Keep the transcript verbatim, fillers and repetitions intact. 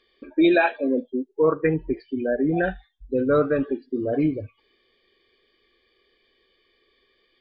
Fila en el suborden Textulariina del orden Textulariida.